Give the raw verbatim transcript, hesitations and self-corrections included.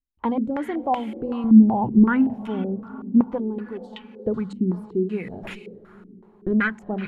And it does involve being more mindful with the language that we choose to use. And that's when we